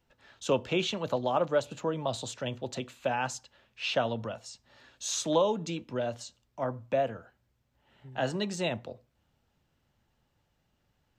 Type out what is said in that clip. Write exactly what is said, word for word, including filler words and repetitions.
So a patient with a lot of respiratory muscle strength will take fast, shallow breaths. Slow, deep breaths are better. Mm-hmm. As an example,